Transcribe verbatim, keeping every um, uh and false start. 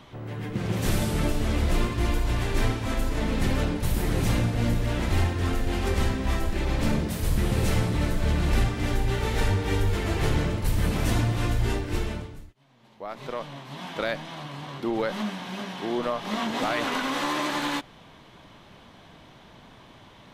quattro, tre, due, uno, vai!